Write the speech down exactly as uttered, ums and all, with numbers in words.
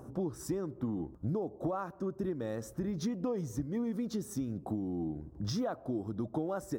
por cento no quarto trimestre de dois mil e vinte e cinco. De acordo com a